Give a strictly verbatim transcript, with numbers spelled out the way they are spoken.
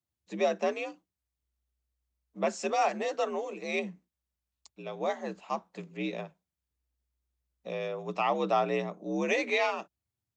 دي بيئة تانية. بس بقى نقدر نقول إيه، لو واحد اتحط في بيئة آآ واتعوّد عليها ورجع